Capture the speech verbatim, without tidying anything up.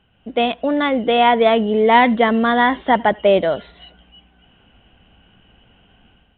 de una aldea de Aguilar llamada Zapateros.